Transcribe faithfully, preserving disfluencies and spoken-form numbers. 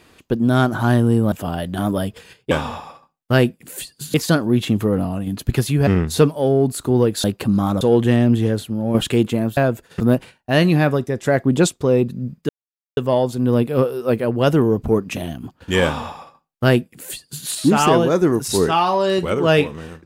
but not highly identified. Not like, yeah, like it's not reaching for an audience because you have mm. some old school like like Kamado soul jams, you have some roller skate jams, have and then you have like that track we just played evolves into like a, like a weather report jam. Yeah, like solid, you said weather report, solid, weather like report, man.